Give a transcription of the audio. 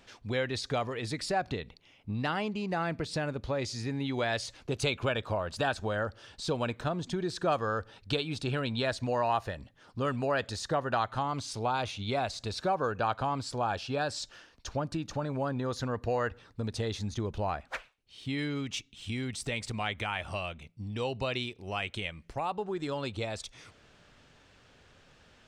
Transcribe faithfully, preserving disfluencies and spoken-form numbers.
where Discover is accepted. ninety-nine percent of the places in the U S that take credit cards, that's where. So when it comes to Discover, get used to hearing yes more often. Learn more at discover.com slash yes. Discover.com slash yes. twenty twenty-one Nielsen Report. Limitations do apply. Huge, huge thanks to my guy, Hug. Nobody like him. Probably the only guest